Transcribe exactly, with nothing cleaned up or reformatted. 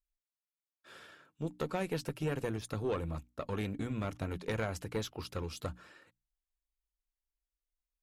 Mutta kaikesta kiertelystä huolimatta olin ymmärtänyt eräästä keskustelusta,